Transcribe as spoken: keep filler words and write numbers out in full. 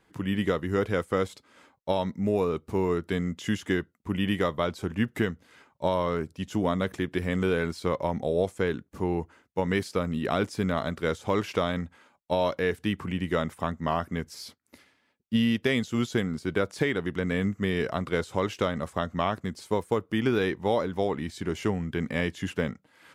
politikere. Vi hørte her først om mordet på den tyske politiker Walter Lübcke, og de to andre klip, det handlede altså om overfald på borgmesteren i Altena, Andreas Holstein, og A F D-politikeren Frank Magnitz. I dagens udsendelse, der taler vi blandt andet med Andreas Holstein og Frank Magnitz for at få et billede af, hvor alvorlig situationen den er i Tyskland.